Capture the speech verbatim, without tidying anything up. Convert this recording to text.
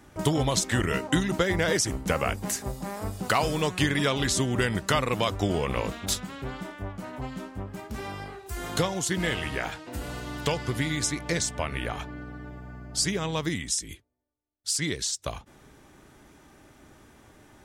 Tuomas Kyrö ylpeinä esittävät kaunokirjallisuuden karvakuonot. Kausi neljä. Top viisi Espanja. Sijalla viisi. Siesta.